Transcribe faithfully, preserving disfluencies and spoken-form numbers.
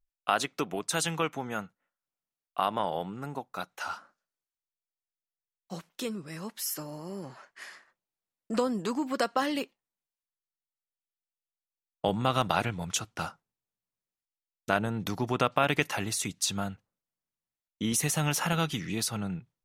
아직도 못 찾은 걸 보면 아마 없는 것 같아. 없긴 왜 없어. 넌 누구보다 빨리... 엄마가 말을 멈췄다. 나는 누구보다 빠르게 달릴 수 있지만 이 세상을 살아가기 위해서는